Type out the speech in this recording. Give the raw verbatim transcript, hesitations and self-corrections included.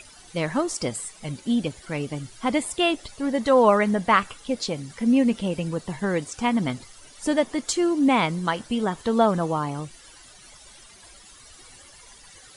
Their hostess and Edith Craven had escaped through the door in the back kitchen, communicating with the Hurd's tenement, so that the two men might be left alone a while.